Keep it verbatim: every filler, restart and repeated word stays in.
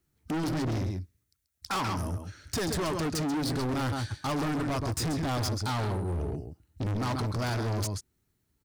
It was maybe, I don't know, ten, twelve, thirteen years ago when I, I learned about the ten thousand hour rule. You know, Malcolm Gladwell's